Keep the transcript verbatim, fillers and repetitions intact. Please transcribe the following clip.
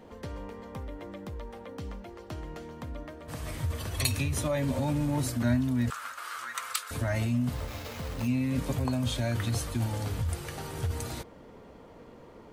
Okay, so I'm almost done with, with frying. Ito ko lang siya just to